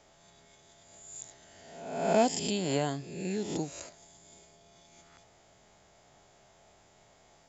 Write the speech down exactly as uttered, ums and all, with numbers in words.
и я ютуб